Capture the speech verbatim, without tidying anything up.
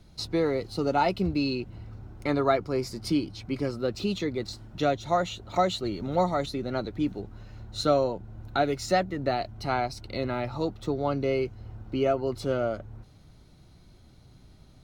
Spirit so that I can be in the right place to teach, because the teacher gets judged harsh, harshly, more harshly than other people. So I've accepted that task, and I hope to one day be able to